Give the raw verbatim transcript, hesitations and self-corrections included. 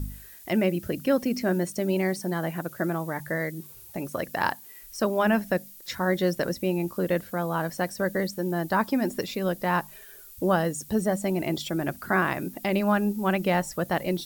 and maybe plead guilty to a misdemeanor. So now they have a criminal record, things like that. So one of the charges that was being included for a lot of sex workers in the documents that she looked at was possessing an instrument of crime. Anyone want to guess what that in-